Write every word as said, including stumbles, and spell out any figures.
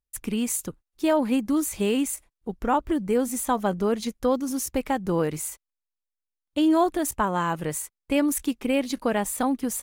Cristo, que é o Rei dos Reis, o próprio Deus e Salvador de todos os pecadores. Em outras palavras, temos que crer de coração que os